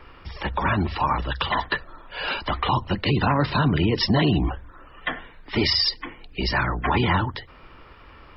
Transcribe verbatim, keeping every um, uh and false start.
The grandfather clock. The clock that gave our family its name. This is our way out